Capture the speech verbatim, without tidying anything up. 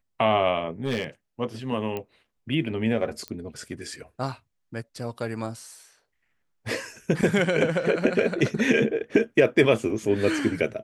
ああ、ねえ。私もあの、ビール飲みながら作るのが好きですよ。あ、めっちゃわかります。やってますそんな作り方。